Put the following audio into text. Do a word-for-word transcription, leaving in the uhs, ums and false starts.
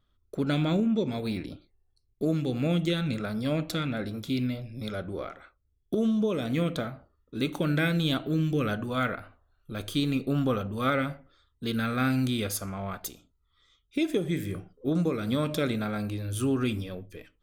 Kuna maumbo mawili. Umbo moja ni la nyota na lingine ni la duara. Umbo la nyota liko ndani ya umbo la duara, lakini umbo la duara lina rangi ya samawati. Hivyo hivyo, umbo la nyota lina rangi nzuri nyeupe.